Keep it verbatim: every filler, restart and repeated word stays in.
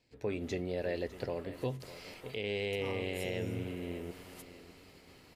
poi ingegnere elettronico e